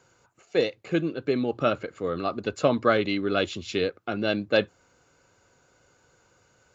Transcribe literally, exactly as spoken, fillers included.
fit couldn't have been more perfect for him, like with the Tom Brady relationship, and then they